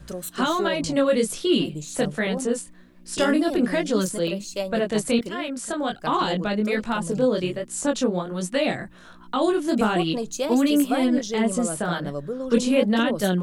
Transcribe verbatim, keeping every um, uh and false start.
How am I to know it is he? Said Francis, starting up incredulously, but at the same time somewhat awed by the mere possibility that such a one was there, out of the body, owning him as his son, which he had not done